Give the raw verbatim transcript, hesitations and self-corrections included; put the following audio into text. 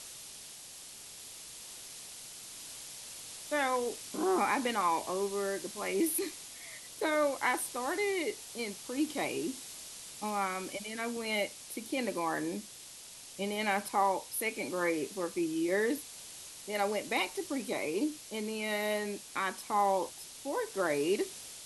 So, oh, I've been all over the place. So I started in pre-K, um, and then I went to kindergarten, and then I taught second grade for a few years. Then I went back to pre-K, and then I taught fourth grade.